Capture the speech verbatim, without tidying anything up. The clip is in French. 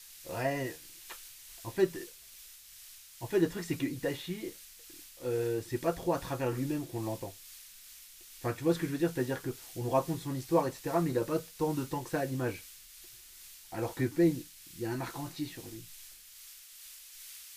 Ouais. En fait, en fait le truc c'est que Itachi, euh, c'est pas trop à travers lui-même qu'on l'entend. Enfin, tu vois ce que je veux dire, c'est-à-dire qu'on nous raconte son histoire, et cetera, mais il n'a pas tant de temps que ça à l'image. Alors que Pain, il y a un arc entier sur lui.